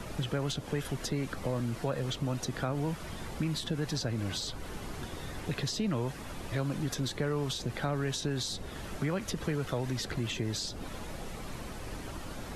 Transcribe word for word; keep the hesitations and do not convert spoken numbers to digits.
as well as a playful take on what else Monte Carlo means to the designers. The casino, Helmut Newton's girls, the car races, we like to play with all these cliches.